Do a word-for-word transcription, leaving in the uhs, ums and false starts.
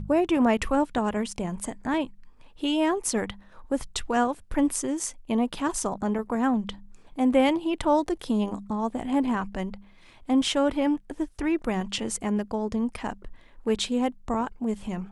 "Where do my twelve daughters dance at night?" He answered, "With twelve princes in a castle underground." And then he told the king all that had happened, and showed him the three branches and the golden cup which he had brought with him.